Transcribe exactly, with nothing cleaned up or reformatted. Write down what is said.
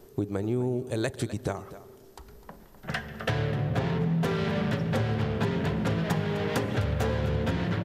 with my new electric guitar.